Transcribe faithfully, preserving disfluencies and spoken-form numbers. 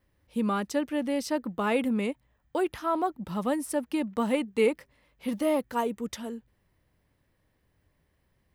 हिमाचल प्रदेशक बाढ़िमे ओहि ठामक भवनसभकेँ बहैत देखि हृदय काँपि उठल।